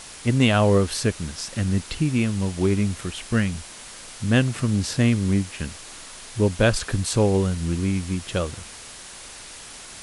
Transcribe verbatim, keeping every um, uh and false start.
In the hour of sickness and the tedium of waiting for spring, men from the same region will best console and relieve each other.